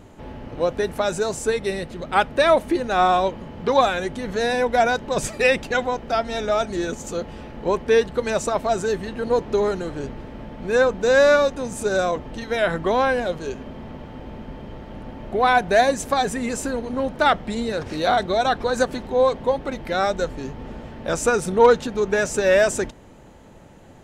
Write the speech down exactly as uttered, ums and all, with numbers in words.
Vou ter de fazer o seguinte, até o final do ano que vem, eu garanto pra você que eu vou estar melhor nisso. Vou ter de começar a fazer vídeo noturno, velho. Meu Deus do céu, que vergonha, velho. Com a dez fazia isso num tapinha, filho. Agora a coisa ficou complicada, filho. Essas noites do D C S aqui.